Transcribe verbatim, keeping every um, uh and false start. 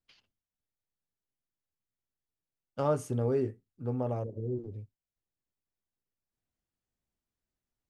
اه الثانوية اللي هم العربية دي.